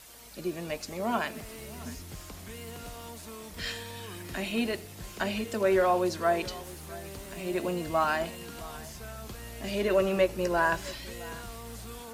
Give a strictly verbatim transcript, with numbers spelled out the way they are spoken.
It even makes me rhyme. I hate it. I hate the way you're always right. I hate it when you lie. I hate it when you make me laugh.